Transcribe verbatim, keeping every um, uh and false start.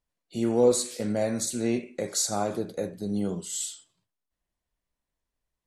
He was immensely excited at the news.